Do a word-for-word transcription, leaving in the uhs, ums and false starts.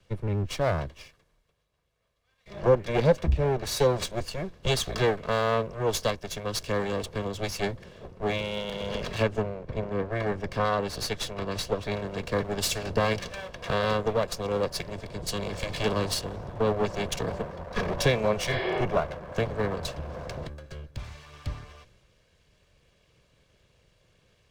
evening charge. Rod, do you have to carry the cells with you? Yes, we do. Um, rule state that you must carry those panels with you. We have them in the rear of the car. There's a section where they slot in and they're carried with us through the day. Uh, the weight's not all that significant, it's only a few kilos, so well worth the extra effort. The team wants you. Good luck. Thank you very much.